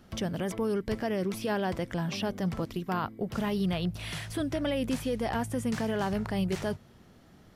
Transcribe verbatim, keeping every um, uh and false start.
în războiul pe care Rusia l-a declanșat împotriva Ucrainei. Sunt temele ediției de astăzi, în care îl avem ca invitat